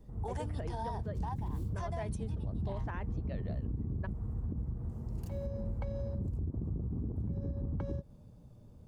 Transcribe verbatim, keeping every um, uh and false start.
我们可以用这一次，然后再去什么多杀几个人。